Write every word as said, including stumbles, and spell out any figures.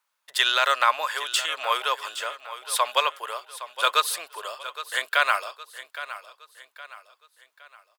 ଜିଲ୍ଲାର ନାମ ହେଉଛି ମୟୂରଭଞ୍ଜ, ସମ୍ବଲପୁର, ଜଗତସିଂହପୁର, ଢେଙ୍କାନାଳ, ଢେଙ୍କାନାଳ, ଢେଙ୍କାନାଳ, ଢେଙ୍କାନାଳ।